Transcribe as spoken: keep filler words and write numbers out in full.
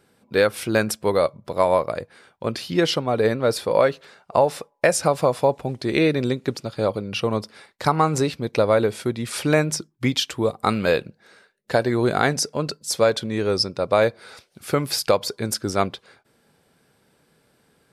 der Flensburger Brauerei. Und hier schon mal der Hinweis für euch, auf s h v v punkt d e, den Link gibt's nachher auch in den Shownotes, kann man sich mittlerweile für die Flens Beach Tour anmelden. Kategorie eins und zwei Turniere sind dabei, fünf Stops insgesamt.